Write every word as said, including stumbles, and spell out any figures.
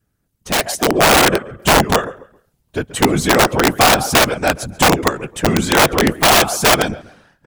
Text the word DUPER to two zero three five seven. That's DUPER to two zero three five seven.